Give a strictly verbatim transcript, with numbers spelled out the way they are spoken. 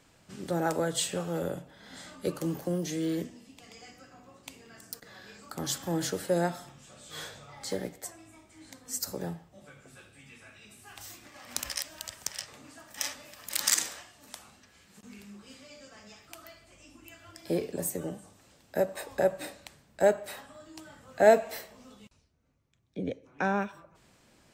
dans la voiture euh, et qu'on me conduit. Quand je prends un chauffeur, direct. C'est trop bien. Et là, c'est bon. Hop, hop, hop, hop. Il est art.